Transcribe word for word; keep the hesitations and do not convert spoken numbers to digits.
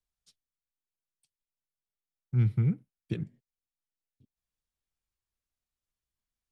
Ujú. Bien.